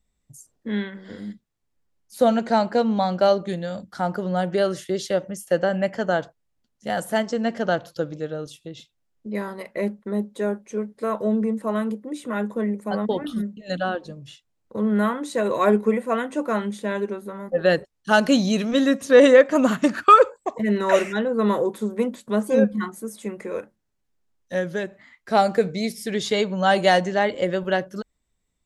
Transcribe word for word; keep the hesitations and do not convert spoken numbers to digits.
Hmm. Sonra kanka mangal günü. Kanka bunlar bir alışveriş yapmış. Seda ne kadar, yani sence ne kadar tutabilir alışveriş? Yani et, met, cart, curtla on bin falan gitmiş mi? Alkollü falan Kanka var otuz mı? bin lira harcamış. Onu ne almış ya? Alkolü falan çok almışlardır o zaman. Evet. Kanka yirmi litreye yakın alkol. E, normal o zaman otuz bin tutması imkansız çünkü. Evet. Kanka bir sürü şey, bunlar geldiler eve bıraktılar.